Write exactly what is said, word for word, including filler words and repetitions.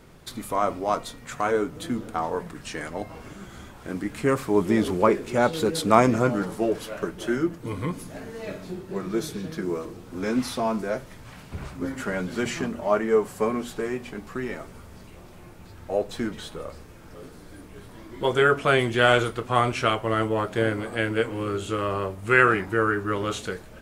sixty-five watts triode two power per channel. And be careful of these white caps. That's nine hundred volts per tube. Mm-hmm. We're listening to a Linn Sondek with transition, audio, phonostage, and preamp. All tube stuff. Well, they were playing jazz at the pawn shop when I walked in, and it was uh, very, very realistic.